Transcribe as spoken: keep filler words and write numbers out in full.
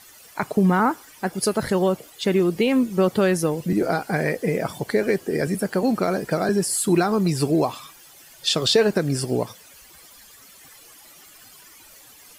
עקומה על קבוצות אחרות של יהודים באותו אזור. בדיוק, החוקרת עזיזה קרום קרא, קרא לזה סולם המזרוח, שרשרת המזרוח.